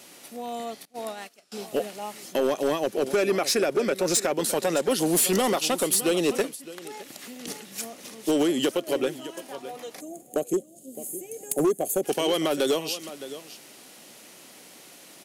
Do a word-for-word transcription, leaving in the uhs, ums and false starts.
trois à quatre mille dollars. On, on, on, on peut aller marcher là-bas, mettons jusqu'à la bonne fontaine là-bas. Je vais vous filmer en marchant comme si de rien n'était. Oh oui, il n'y a pas de problème. OK. Oui, parfait, pour pas avoir mal de gorge.